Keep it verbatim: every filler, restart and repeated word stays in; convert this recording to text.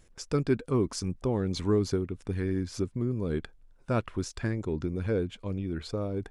Stunted oaks and thorns rose out of the haze of moonlight that was tangled in the hedge on either side.